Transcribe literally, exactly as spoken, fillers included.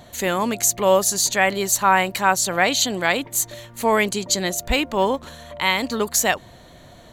film explores Australia's high incarceration rates for Indigenous people and looks at